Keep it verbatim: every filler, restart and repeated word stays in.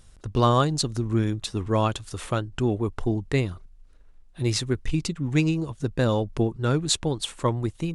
The blinds of the room to the right of the front door were pulled down, and his repeated ringing of the bell brought no response from within.